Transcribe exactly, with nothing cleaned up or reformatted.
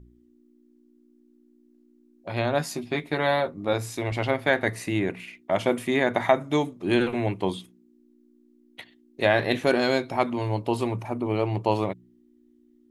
هي نفس الفكرة، بس مش عشان فيها تكسير، عشان فيها تحدب غير منتظم. يعني ايه الفرق بين التحدب المنتظم والتحدب الغير منتظم؟